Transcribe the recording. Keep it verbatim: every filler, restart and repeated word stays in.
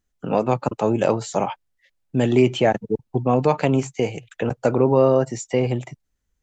الموضوع كان طويل أوي الصراحة. مليت يعني. الموضوع كان يستاهل، كانت تجربة تستاهل.